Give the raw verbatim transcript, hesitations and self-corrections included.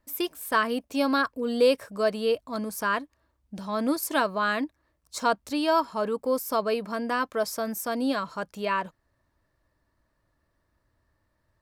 सिख साहित्यमा उल्लेख गरिएअनुसार धनुष र वाण क्षत्रियहरूको सबैभन्दा प्रशंसनीय हतियार।